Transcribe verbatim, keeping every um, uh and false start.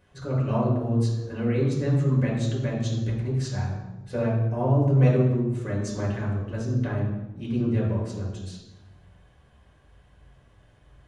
He's got longboards and arranged them from bench to bench in picnic style, so that all the Meadowbrook friends might have a pleasant time eating their box lunches.